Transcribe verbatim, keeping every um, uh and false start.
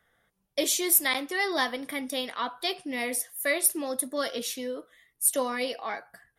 Issues nine through eleven contain Optic Nerve's first multiple-issue story arc.